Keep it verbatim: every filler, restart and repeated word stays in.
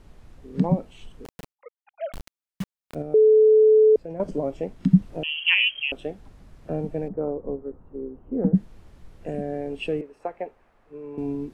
launched. Uh, so now it's launching. Uh, launching. I'm going to go over to here and show you the second um,